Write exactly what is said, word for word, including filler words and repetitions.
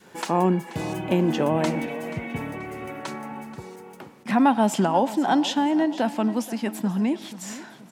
Frauen, enjoy. Kameras laufen anscheinend, davon wusste ich jetzt noch nichts.